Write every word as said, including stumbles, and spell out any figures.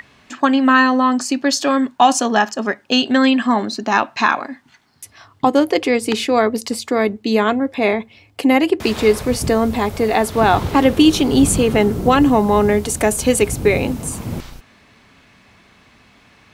twenty mile long superstorm also left over eight million homes without power. Although the Jersey Shore was destroyed beyond repair, Connecticut beaches were still impacted as well. At a beach in East Haven, one homeowner discussed his experience.